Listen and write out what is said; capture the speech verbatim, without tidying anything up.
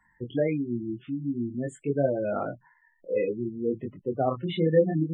بتلاقي في ناس كده ما تعرفيش هي دايما